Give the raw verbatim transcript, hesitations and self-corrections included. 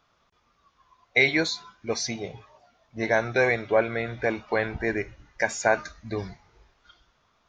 Ellos lo siguen, llegando eventualmente al puente de Khazad-dûm.